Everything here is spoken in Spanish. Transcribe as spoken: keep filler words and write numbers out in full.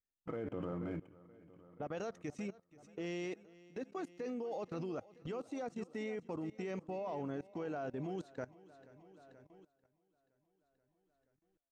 Reto realmente. La verdad que sí. Eh, después tengo otra duda. Yo sí asistí por un tiempo a una escuela de música.